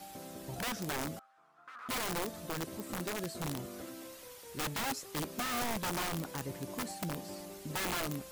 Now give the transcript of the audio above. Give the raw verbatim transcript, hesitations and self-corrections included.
rejoignent l'un l'autre dans les profondeurs de son être. La danse est union de l'homme avec le cosmos, de l'homme